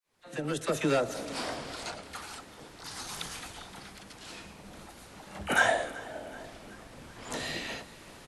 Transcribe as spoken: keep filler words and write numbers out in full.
de nuestra ciudad.